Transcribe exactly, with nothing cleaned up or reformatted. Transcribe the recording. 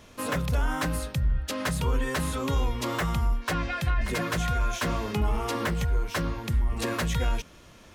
Танц сводит с ума. Девочка шаурма, девочка